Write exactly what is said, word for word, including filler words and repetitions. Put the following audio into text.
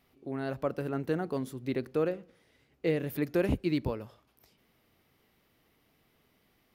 una de las partes de la antena con sus directores, eh, reflectores y dipolos.